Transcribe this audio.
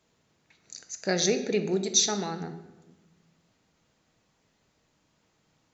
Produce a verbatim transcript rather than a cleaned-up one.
скажи прибудет шамана